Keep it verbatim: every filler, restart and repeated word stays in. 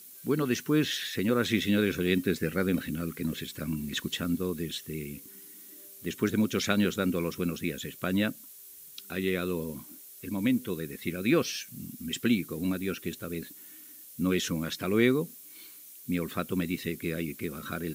Bueno, después, señoras y señores oyentes de Radio Nacional que nos están escuchando desde después de muchos años dando los buenos días a España, ha llegado el momento de decir adiós. Me explico, un adiós que esta vez no es un hasta luego. Mi olfato me dice que hay que bajar el